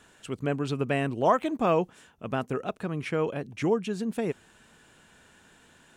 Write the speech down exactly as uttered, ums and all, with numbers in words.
with members of the band Larkin Poe about their upcoming show at George's in Fayetteville.